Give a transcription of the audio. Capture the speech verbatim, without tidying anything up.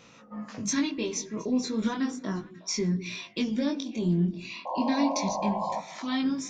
Sunny-based were also runners-up to Inverkeithing United in the final